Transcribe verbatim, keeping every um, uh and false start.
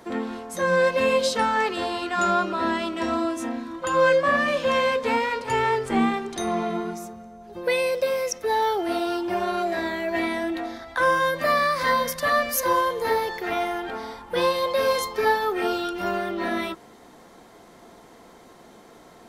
Sun is shining on my nose, on my head and hands and toes. Wind is blowing all around, on the housetops, on the ground. Wind is blowing on my